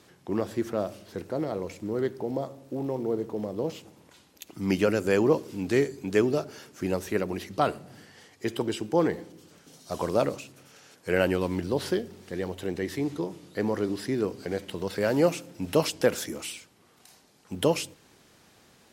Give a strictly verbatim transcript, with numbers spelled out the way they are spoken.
con una cifra cercana a los nueve coma uno, nueve coma dos millones de euros de deuda financiera municipal. ¿Esto qué supone? Acordaros, en el año dos mil doce teníamos treinta y cinco, hemos reducido en estos doce años dos tercios. Dos